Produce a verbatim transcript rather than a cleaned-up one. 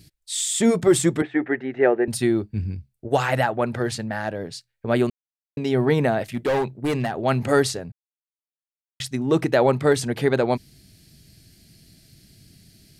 super, super, super detailed into mm-hmm. why that one person matters and why you'll in the arena if you don't win that one person. Actually look at that one person or care about that one